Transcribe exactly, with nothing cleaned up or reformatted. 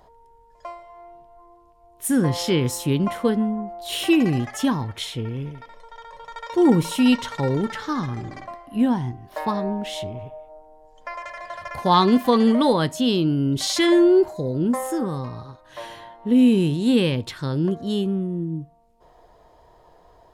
自是寻春去教迟，不须惆怅愿芳时。狂风落尽深红色，绿叶成荫